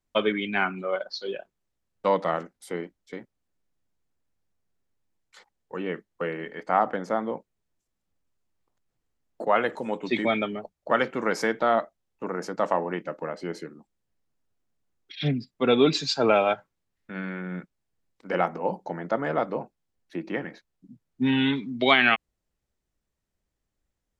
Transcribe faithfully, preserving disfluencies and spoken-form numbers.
adivinando eso ya. Total, sí, sí. Oye, pues estaba pensando, ¿cuál es como tu Sí, tipo, cuéntame. cuál es tu receta, tu receta favorita, por así decirlo? Pero dulce y salada. Mm, de las dos, coméntame de las dos, si tienes. Mm, bueno,